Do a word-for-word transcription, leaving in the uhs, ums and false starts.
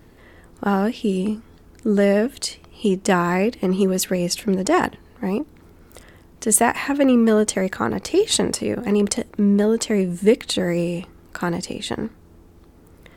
Well, he lived, he died, and he was raised from the dead, right? Does that have any military connotation to you? Any t- military victory connotation?